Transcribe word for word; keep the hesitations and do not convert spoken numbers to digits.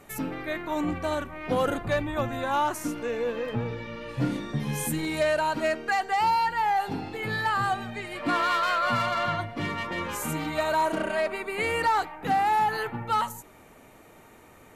que contar por qué me odiaste. Quisiera detener en ti la vida, quisiera revivir aquel pasado.